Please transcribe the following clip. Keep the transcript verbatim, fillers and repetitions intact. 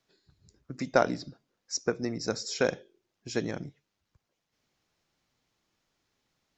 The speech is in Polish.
Witalizm z pewnymi zastrzeżeniami